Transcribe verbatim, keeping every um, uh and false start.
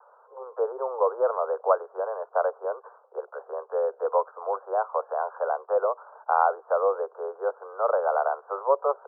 impedir un gobierno de coalición en esta región, y el presidente de Vox Murcia, José Ángel Antelo, ha avisado de que ellos no regalarán sus votos